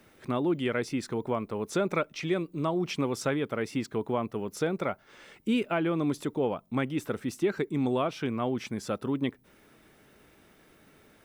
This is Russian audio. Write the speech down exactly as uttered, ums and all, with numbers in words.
технологии Российского квантового центра, член научного совета Российского квантового центра, и Алена Мостюкова, магистр физтеха и младший научный сотрудник